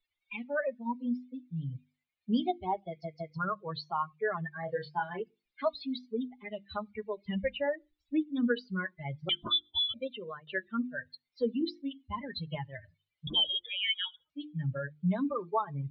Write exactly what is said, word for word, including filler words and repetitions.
ever-evolving sleep needs. Need a bed that's taut or softer on either side, helps you sleep at a comfortable temperature? Sleep Number smart beds individualize your comfort, so you sleep better together. Sleep Number, number one in